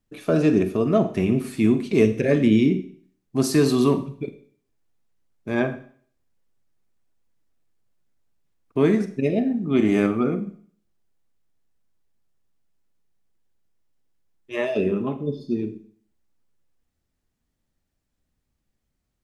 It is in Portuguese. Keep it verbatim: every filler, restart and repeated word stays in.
O que fazer dele? Ele falou, não, tem um fio que entra ali, vocês usam, né? Pois é, guria. É, eu não consigo.